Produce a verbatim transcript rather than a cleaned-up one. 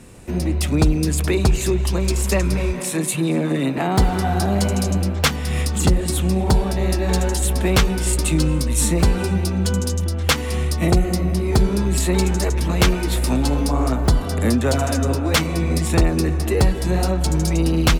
Between the spatial place that makes us here, and I just wanted a space to be safe, and you saved that place for my entitled ways and the death of me.